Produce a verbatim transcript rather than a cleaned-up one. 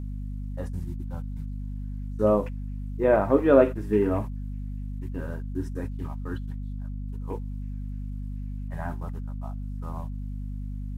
S M D deductions. So yeah, I hope you like this video, because this is actually my first mention episode, and I love it a lot. So